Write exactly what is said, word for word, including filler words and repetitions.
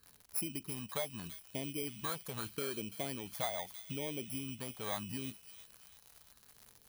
She became pregnant and gave birth to her third and final child, Norma Jean Baker, on June